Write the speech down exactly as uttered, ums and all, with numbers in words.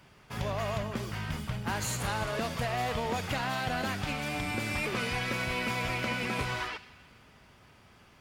明日の予定もわからない